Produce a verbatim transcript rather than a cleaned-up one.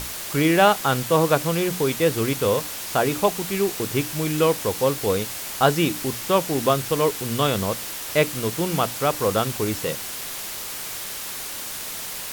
ক্ৰীড়া আন্তঃগাঁথনিৰ সৈতে জড়িত চাৰিশ কোটিৰো অধিক মূল্যৰ প্ৰকল্পই আজি উত্তৰ পূৰ্বাঞ্চলৰ উন্নয়নত এক নতুন মাত্ৰা প্ৰদান কৰিছে।